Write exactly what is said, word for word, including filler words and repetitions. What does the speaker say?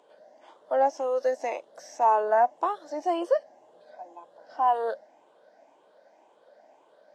Hola, saludos desde Xalapa, ¿sí se dice? Jalapa. Jal...